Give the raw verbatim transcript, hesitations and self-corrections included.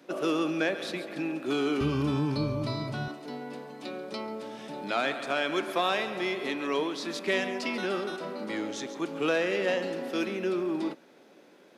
with a Mexican girl. Nighttime would find me in Rose's cantina. Music would play and Felina would